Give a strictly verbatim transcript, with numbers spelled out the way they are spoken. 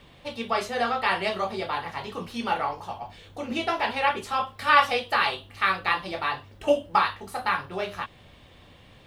ให้กิฟต์ไวเชอร์แล้วก็การเรียกรถพยาบาลนะคะที่คุณพี่มาร้องขอคุณพี่ต้องการให้รับผิดชอบค่าใช้จ่ายทางการพยาบาลทุกบาททุกสตางค์ด้วยค่ะ